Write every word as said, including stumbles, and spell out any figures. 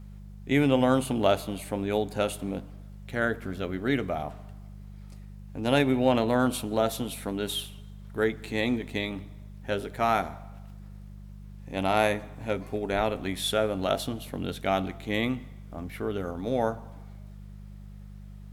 even to learn some lessons from the Old Testament characters that we read about. And tonight we want to learn some lessons from this great king, the King Hezekiah. And I have pulled out at least seven lessons from this godly king. I'm sure there are more.